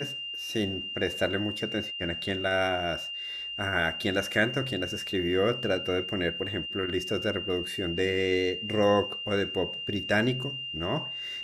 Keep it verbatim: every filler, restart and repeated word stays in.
sin prestarle mucha atención a quién las, a quién las canta o quién las escribió. Trato de poner, por ejemplo, listas de reproducción de rock o de pop británico, ¿no?